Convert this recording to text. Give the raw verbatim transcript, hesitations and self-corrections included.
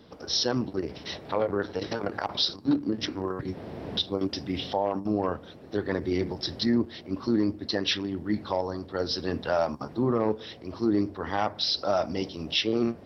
assembly. However, if they have an absolute majority, there's going to be far more that they're going to be able to do, including potentially recalling President uh, Maduro, including perhaps uh, making change